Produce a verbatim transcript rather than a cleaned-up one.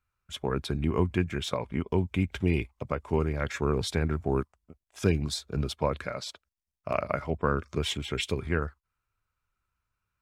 sports, and you outdid yourself. You outgeeked me by quoting actuarial standard board things in this podcast. Uh, I hope our listeners are still here.